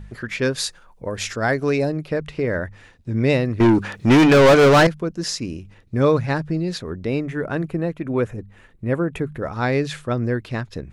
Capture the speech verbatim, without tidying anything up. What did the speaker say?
handkerchiefs or straggly unkept hair, the men who knew no other life but the sea, no happiness or danger unconnected with it, never took their eyes from their captain.